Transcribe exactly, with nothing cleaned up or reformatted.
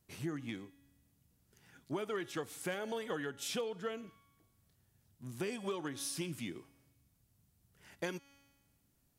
hear you. Whether it's your family or your children, they will receive you. And